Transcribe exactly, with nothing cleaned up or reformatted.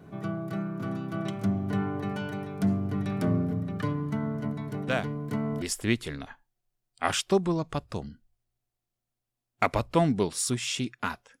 Да, действительно. А что было потом? А потом был сущий ад.